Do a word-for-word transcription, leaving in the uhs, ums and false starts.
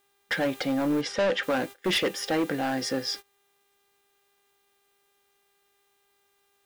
concentrating on research work for ship stabilizers.